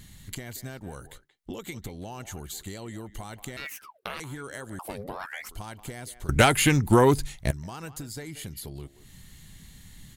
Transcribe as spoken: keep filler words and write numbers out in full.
Podcast Network. Looking to launch or scale your podcast? I hear everything. Podcast production, growth, and monetization solutions.